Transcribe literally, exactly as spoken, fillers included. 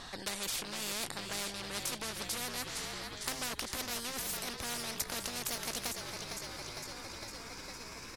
Ndaheshimiye ambaye ni mratibu wa vijana ama ukipenda youth empowerment coordinator katika